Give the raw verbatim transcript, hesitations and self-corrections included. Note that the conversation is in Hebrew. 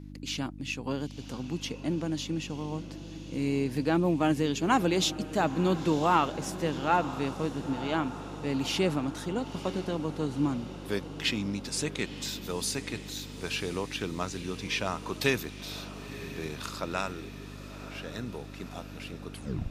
אישה משוררת בתרבות שאין בה נשים משוררות, וגם במובן הזה היא ראשונה, אבל יש איתה בנות דורר, אסתר רב ויכול להיות בת מרים ואלישבע, מתחילות פחות או יותר באותו זמן. וכשהיא מתעסקת ועוסקת בשאלות של מה זה להיות אישה, כותבת בחלל שאין בו כמעט נשים כותבות.